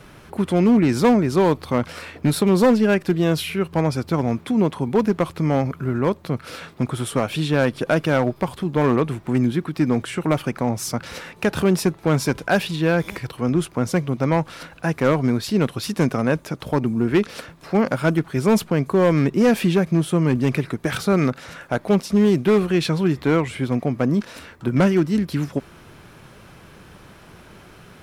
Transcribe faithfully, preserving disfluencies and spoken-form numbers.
Écoutons-nous les uns les autres. Nous sommes en direct bien sûr pendant cette heure dans tout notre beau département, le Lot. Donc que ce soit à Figeac, à Cahors ou partout dans le Lot, vous pouvez nous écouter donc sur la fréquence quatre-vingt-dix-sept virgule sept à Figeac, quatre-vingt-douze virgule cinq notamment à Cahors, mais aussi notre site internet w w w point radio présence point com. Et à Figeac, nous sommes bien quelques personnes à continuer d'œuvrer, chers auditeurs. Je suis en compagnie de Marie-Odile qui vous propose